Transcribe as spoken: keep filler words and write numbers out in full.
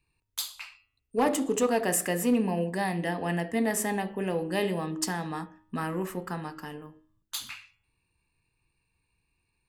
Watu kutoka kaskazini mwa Uganda wanapenda sana kula ugali wa mtama maarufu kama kalo.